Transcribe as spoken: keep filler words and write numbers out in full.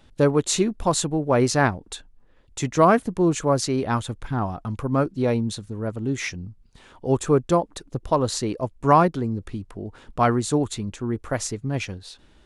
There were two possible ways out: to drive the bourgeoisie out of power and promote the aims of the revolution, or to adopt the policy of bridling the people by resorting to repressive measures.